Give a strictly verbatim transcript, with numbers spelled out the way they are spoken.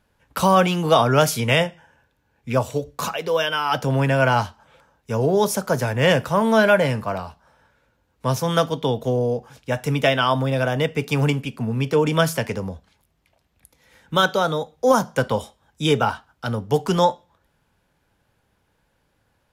カーリングがあるらしいね。いや、北海道やなぁと思いながら、いや、大阪じゃね、考えられへんから。まあそんなことをこう、やってみたいなぁ思いながらね、北京オリンピックも見ておりましたけども。まああとあの、終わったといえば、あの、僕の、